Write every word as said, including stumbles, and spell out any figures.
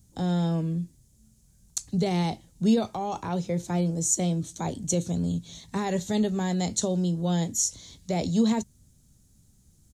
um, that we are all out here fighting the same fight differently. I had a friend of mine that told me once that you have